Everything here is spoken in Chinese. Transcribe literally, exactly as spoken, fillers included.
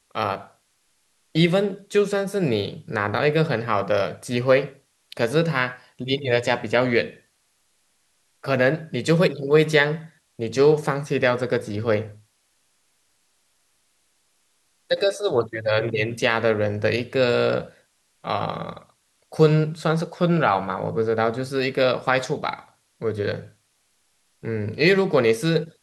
呃，even 就算是你拿到一个很好的机会，可是它离你的家比较远，可能你就会因为这样，你就放弃掉这个机会。这个是我觉得年家的人的一个呃困，算是困扰嘛，我不知道，就是一个坏处吧，我觉得。嗯，因为如果你是